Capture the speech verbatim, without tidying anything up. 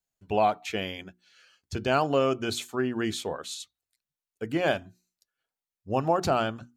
blockchain to download this free resource. Again, one more time,